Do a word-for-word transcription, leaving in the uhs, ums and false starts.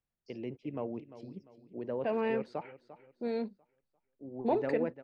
اللي انتي موتيه ودوت اختيار تمام. صح. مم. ممكن. ودوت